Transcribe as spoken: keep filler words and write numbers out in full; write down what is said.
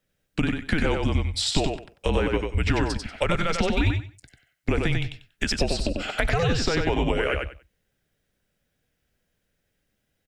but it could help them stop a Labour majority. I don't think that's likely, but I think it's possible. And can I just say, by the way, I